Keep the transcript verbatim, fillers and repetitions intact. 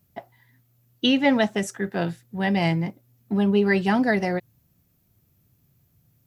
even with this group of women, when we were younger, there